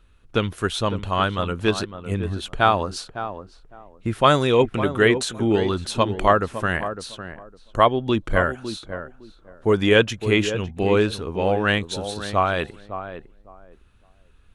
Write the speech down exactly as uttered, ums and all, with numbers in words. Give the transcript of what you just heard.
them for some time on a visit in his palace, he finally opened a great school in some part of France, probably Paris, for the education of boys of all ranks of society.